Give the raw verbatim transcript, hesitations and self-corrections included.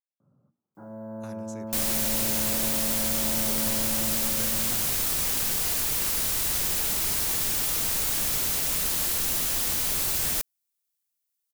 อ่านหนังสือพิมพ์